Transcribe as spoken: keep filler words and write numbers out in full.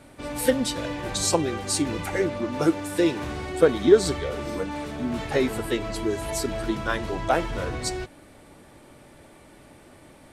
Fintech, which is something that seemed a very remote thing twenty years ago, when you would pay for things with some pretty mangled banknotes,